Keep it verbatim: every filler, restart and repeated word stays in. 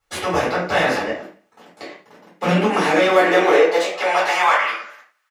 तो भारतात तयार झाल्या. परंतु महागाई वाढल्यामुळे त्याची किंमतही वाढली.